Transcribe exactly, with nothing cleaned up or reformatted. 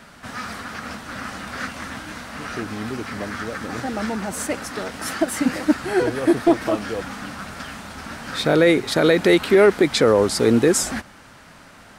In your military mum do that, don't you? I think my mum has six dogs. That's enough. Yeah, that's a full-time job. Shall I, shall I take your picture also in this?